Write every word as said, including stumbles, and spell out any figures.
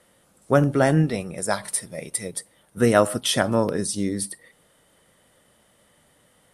When blending is activated, the alpha channel is used.